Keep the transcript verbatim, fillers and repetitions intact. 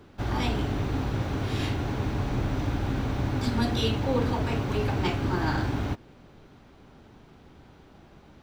ใช่แต่เมื่อกี้กูโทรไปคุยกับแม็กมา